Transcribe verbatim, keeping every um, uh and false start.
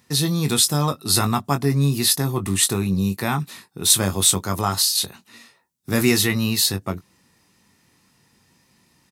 Vězení dostal za napadení jistého důstojníka, svého soka v lásce. Ve vězení se pak